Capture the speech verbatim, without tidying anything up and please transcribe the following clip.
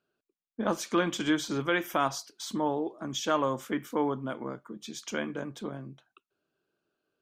The article introduces a very fast, small, and shallow feed-forward network which is trained end-to-end.